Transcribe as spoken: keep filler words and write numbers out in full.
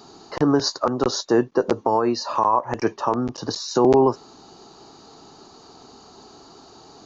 The alchemist understood that the boy's heart had returned to the soul of